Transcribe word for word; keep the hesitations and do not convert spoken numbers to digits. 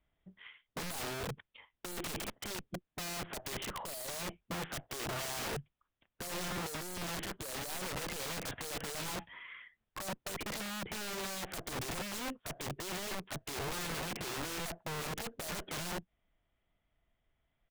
Nhưng mà đi thì thì phát triển sức khỏe, phát triển công muốn sức dẻo dai để có thể phát triển thời gian. Còn tôi thì thì phát triển đúng hướng, phát triển tư duy, phát triển những thứ về nhận thức và rất chẳng